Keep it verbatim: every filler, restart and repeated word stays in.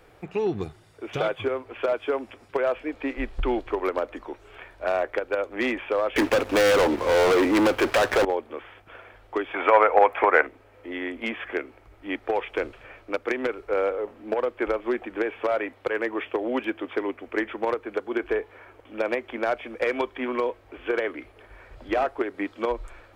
kluba. Sad ću, vam, sad ću vam pojasniti i tu problematiku. A, kada vi sa vašim partnerom ovaj, imate takav odnos koji se zove otvoren i iskren i pošten, na primjer, e, morate razvojiti dve stvari pre nego što uđete u celu tu priču, morate da budete na neki način emotivno zreli. Jako je bitno